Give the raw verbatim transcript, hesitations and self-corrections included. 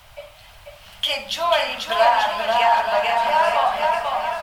Che giovani, giovani, giovani,